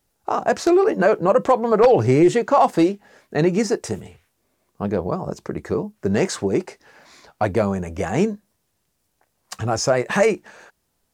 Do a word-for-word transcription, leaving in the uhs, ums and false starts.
Oh, absolutely, no, not a problem at all. Here's your coffee. And he gives it to me. I go, well, that's pretty cool. The next week, I go in again and I say, hey,